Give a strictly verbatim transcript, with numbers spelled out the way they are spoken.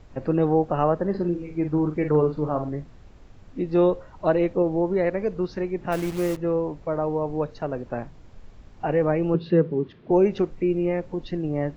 तूने वो कहावत नहीं सुनी है कि दूर के ढोल सुहावने, कि जो, और एक वो भी है ना कि दूसरे की थाली में जो पड़ा हुआ वो अच्छा लगता है। अरे भाई मुझसे पूछ, कोई छुट्टी नहीं है, कुछ नहीं है,